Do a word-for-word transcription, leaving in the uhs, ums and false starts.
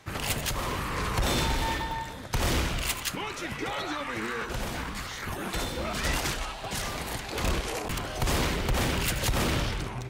Bunch of guns over here!